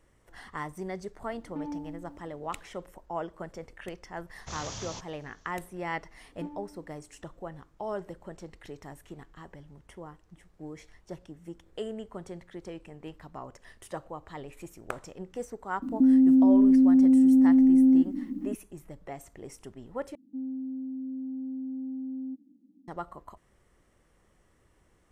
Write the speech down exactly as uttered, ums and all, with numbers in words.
Uh, Zinaji Point wametengeneza pale workshop for all content creators uh, wakiwa pale na Aziad, and also guys tutakuwa na all the content creators kina Abel Mutua, Jugush, Jackie Vic, any content creator you can think about, tutakuwa pale sisi wote. In case uko hapo, you've always wanted to start this thing, this is the best place to be. What you